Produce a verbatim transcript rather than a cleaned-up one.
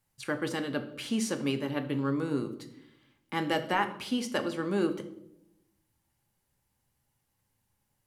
This represented a piece of me that had been removed, and that that piece that was removed